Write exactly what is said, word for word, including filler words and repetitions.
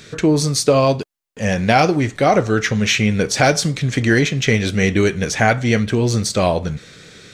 tools installed. And now that we've got a virtual machine that's had some configuration changes made to it and it's had V M tools installed, and